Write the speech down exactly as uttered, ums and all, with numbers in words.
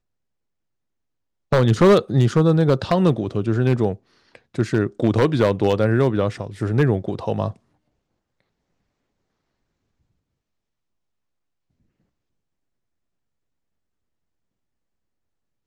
哦，你说的你说的那个汤的骨头，就是那种就是骨头比较多，但是肉比较少，就是那种骨头吗？